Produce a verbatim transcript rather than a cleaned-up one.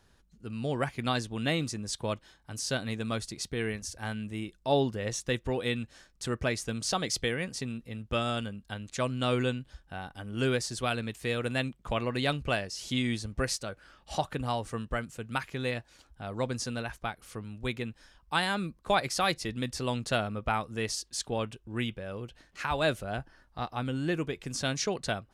the more recognisable names in the squad, and certainly the most experienced and the oldest. They've brought in to replace them some experience in, in Byrne and, and John Nolan uh, and Lewis as well in midfield, and then quite a lot of young players, Hughes and Bristow, Hockenhull from Brentford, McAleer, uh, Robinson the left-back from Wigan. I am quite excited mid to long term about this squad rebuild. However, uh, I'm a little bit concerned short term.